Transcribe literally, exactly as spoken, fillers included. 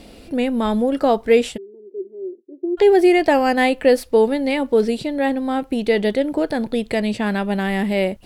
में मामूल का ऑपरेशन वज़ीर तवानाई क्रिस बोवेन ने अपोजिशन रहनुमा पीटर डटन को तनकीद का निशाना बनाया है।